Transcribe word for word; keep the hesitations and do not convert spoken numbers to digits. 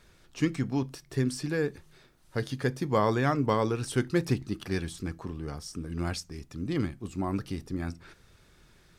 Çünkü bu temsile hakikati bağlayan bağları sökme teknikleri üstüne kuruluyor aslında üniversite eğitimi, değil mi? Uzmanlık eğitimi yani.